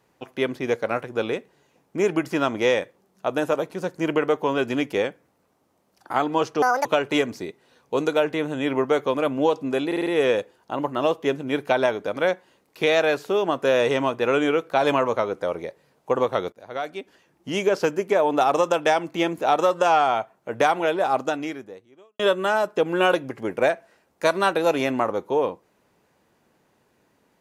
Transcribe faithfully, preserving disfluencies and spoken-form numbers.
T M C ಇದೆ ಕರ್ನಾಟಕದಲ್ಲಿ, ನೀರು ಬಿಡಿಸಿ ನಮಗೆ ಹದಿನೈದು ಸಾವಿರ ಕ್ಯೂಸೆಕ್ ನೀರು ಬಿಡಬೇಕು ಅಂದರೆ ದಿನಕ್ಕೆ ಆಲ್ಮೋಸ್ಟ್ ಒಂದು ಕಾಲು ಟಿ ಎಮ್ ಸಿ ಒಂದು ಕಾಲು ಟಿ ಎಮ್ ಸಿ ನೀರು ಬಿಡಬೇಕು ಅಂದರೆ ಮೂವತ್ತೊಂದಲ್ಲಿ ಆಲ್ಮೋಸ್ಟ್ ನಲ್ವತ್ತು ಟಿ ಎಮ್ ಸಿ ನೀರು ಖಾಲಿ ಆಗುತ್ತೆ. ಅಂದರೆ ಕೆ ಆರ್ ಎಸ್ಸು ಮತ್ತು ಹೇಮಾವತಿ ಎರಡು ನೀರು ಖಾಲಿ ಮಾಡಬೇಕಾಗುತ್ತೆ, ಅವ್ರಿಗೆ ಕೊಡಬೇಕಾಗುತ್ತೆ. ಹಾಗಾಗಿ ಈಗ ಸದ್ಯಕ್ಕೆ ಒಂದು ಅರ್ಧದ ಡ್ಯಾಮ್ ಟಿ ಎಮ್ ಸಿ ಅರ್ಧದ ಡ್ಯಾಮ್ಗಳಲ್ಲಿ ಅರ್ಧ ನೀರಿದೆ. ಇರೋ ನೀರನ್ನು ತಮಿಳ್ನಾಡಿಗೆ ಬಿಟ್ಬಿಟ್ರೆ ಕರ್ನಾಟಕದವ್ರು ಏನು ಮಾಡಬೇಕು?